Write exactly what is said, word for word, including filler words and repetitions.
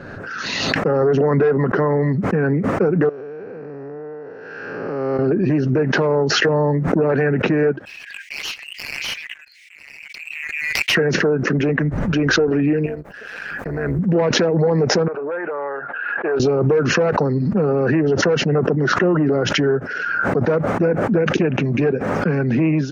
Uh, there's one David McComb, and uh, uh, he's a big, tall, strong, right-handed kid. Transferred from Jinx over to Union. And then watch out, one that's under the radar is uh, Bird Franklin. Uh, he was a freshman up at Muskogee last year, but that, that, that kid can get it. And he's